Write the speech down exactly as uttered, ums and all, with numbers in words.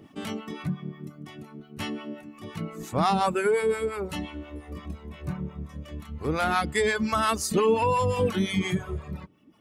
Father, will I give my soul to you?